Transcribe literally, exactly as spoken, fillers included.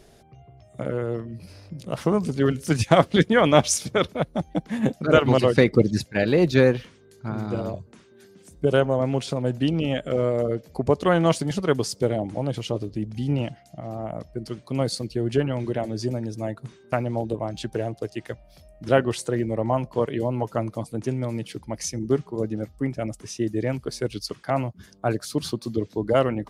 Affrontați Ulița Diavolului, eu n-aș spera. Dar mă rog. Fake-uri despre alegeri. Da. Sperăm mai mult și mai bine. Cu patronii noștri nici nu trebuie să sperăm. On și așa tot e bine. Pentru că cu noi sunt Eugeniu Ungureanu, Zina Neznaicu, Tania Moldovan, Ciprian Plătică, Dragoș Străinu, Roman Cor, Ion Mocan, Constantin Melniciuc, Maxim Bârcu, Vladimir Pânte, Anastasia Direnco, Sergiu Țurcanu, Alex Ursu, Tudor Pulgaru,